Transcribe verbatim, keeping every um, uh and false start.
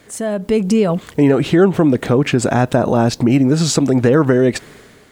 It's a big deal. And, you know, hearing from the coaches at that last meeting, this is something they're very excited